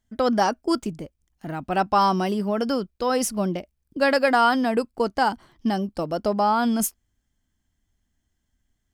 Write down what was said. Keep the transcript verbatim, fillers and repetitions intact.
ಆಟೋದಾಗ್ ಕೂತಿದ್ದೆ ರಪಾರಪಾ ಮಳಿ ಹೊಡದು ತೊಯ್ಸ್ಗೊಂಡೆ ಗಡಗಡಾ ನಡಗ್ಕೋತ ನಂಗ್ ತೊಬಾತೊಬಾ ಅನ್ನಸ್ತು.